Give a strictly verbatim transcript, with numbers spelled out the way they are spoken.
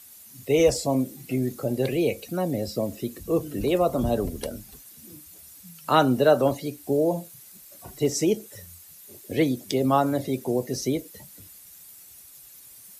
det som Gud kunde räkna med som fick uppleva de här orden. Andra, de fick gå till sitt. Rikemannen fick gå till sitt.